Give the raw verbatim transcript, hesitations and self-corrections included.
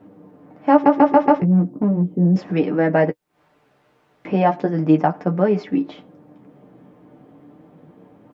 Health insurance rate whereby the pay after the deductible is reached.